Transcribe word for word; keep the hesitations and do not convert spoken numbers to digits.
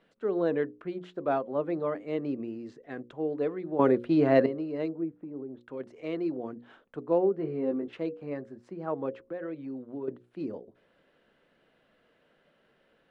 Pastor Leonard preached about loving our enemies and told everyone if he had any angry feelings towards anyone to go to him and shake hands and see how much better you would feel.